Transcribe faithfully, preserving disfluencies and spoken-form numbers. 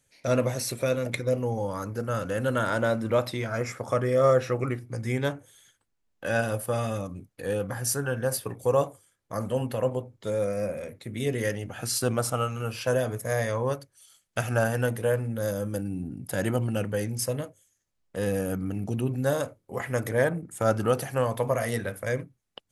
انا بحس فعلا كده انه عندنا، لان انا انا دلوقتي عايش في قرية، شغلي في مدينة. آه ف آه، بحس ان الناس في القرى عندهم ترابط آه كبير. يعني بحس مثلا ان الشارع بتاعي اهوت، احنا هنا جيران آه، من تقريبا من أربعين سنة، آه من جدودنا واحنا جيران، فدلوقتي احنا نعتبر عيلة، فاهم؟